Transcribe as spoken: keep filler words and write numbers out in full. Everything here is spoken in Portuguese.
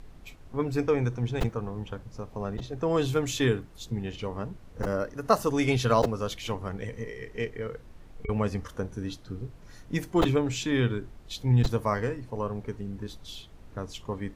Vamos então, ainda estamos na intro, não vamos já começar a falar isto. Então hoje vamos ser testemunhas de Giovanni, uh, da Taça de Liga em geral, mas acho que Giovanni é, é, é, é o mais importante disto tudo. E depois vamos ser testemunhas da vaga e falar um bocadinho destes casos de Covid